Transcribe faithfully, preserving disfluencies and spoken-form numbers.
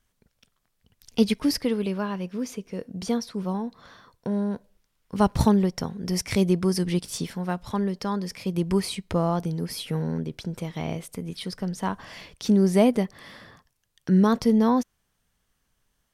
Et du coup, ce que je voulais voir avec vous, c'est que bien souvent, on va prendre le temps de se créer des beaux objectifs, on va prendre le temps de se créer des beaux supports, des notions, des Pinterest, des choses comme ça qui nous aident. Maintenant,